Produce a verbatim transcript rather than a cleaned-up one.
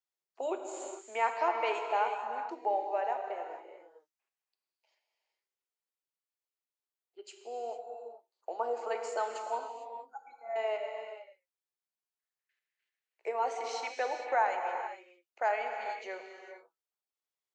Putz, me acabei, tá? Muito bom, vale a pena. É tipo uma reflexão de quanto é, eu assisti pelo Prime, Prime Video.